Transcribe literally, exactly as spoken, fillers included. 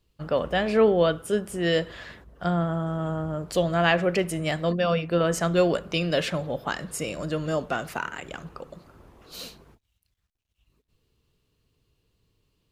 购，但是我自己，嗯、总的来说这几年都没有一个相对稳定的生活环境，我就没有办法养狗。